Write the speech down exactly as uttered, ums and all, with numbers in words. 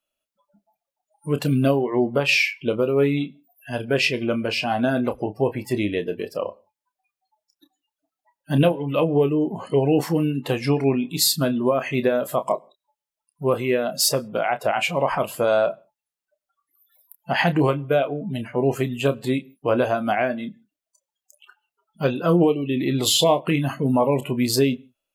وتم نوع و بەش لەبەرەوەی هەر بەشێک لەم بەشانە لە قوڵپۆپی تری لێ دەبێتەوە. النوع الأول حروف تجر الاسم الواحد فقط وهي سبعة عشر حرفا، أحدها الباء من حروف الجر ولها معان. الأول للإلصاق نحو مررت بزيد